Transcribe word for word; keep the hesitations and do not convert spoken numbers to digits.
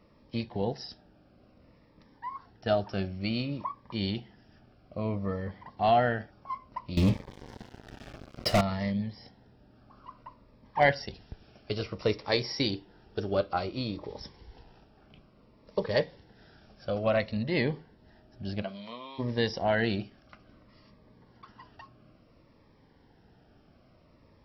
equals delta V E over R E times R C. I just replaced I C with what I E equals. Okay, so what I can do, I'm just going to move this R E